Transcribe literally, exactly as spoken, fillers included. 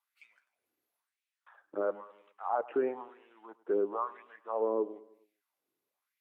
Um, I train with uh, Rami Nagala.